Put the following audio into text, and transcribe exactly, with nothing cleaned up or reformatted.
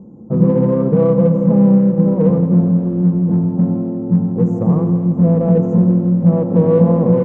A Lord of a song for me. The songs that I sing are for all.